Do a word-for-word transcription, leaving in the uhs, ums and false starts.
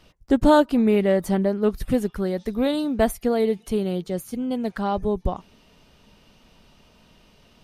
The parking meter attendant looked quizzically at the grinning, bespectacled teenager sitting in the cardboard box.